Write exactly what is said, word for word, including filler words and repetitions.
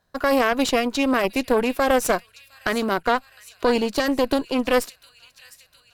म्हाका ह्या विशयांची म्हायती थोडी फार आसा आनी म्हाका पयलींच्यान तेतून इंट्रस्ट